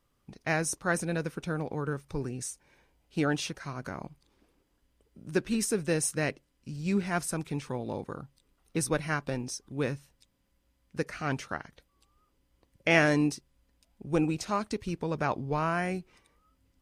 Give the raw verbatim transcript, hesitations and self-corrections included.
as president of the Fraternal Order of Police here in Chicago, the piece of this that you have some control over is what happens with the contract. And when we talk to people about why